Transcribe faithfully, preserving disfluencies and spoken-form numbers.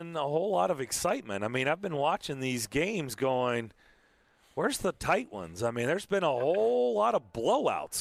a whole lot of excitement. I mean, I've been watching these games going, where's the tight ones? I mean, there's been a whole lot of blowouts.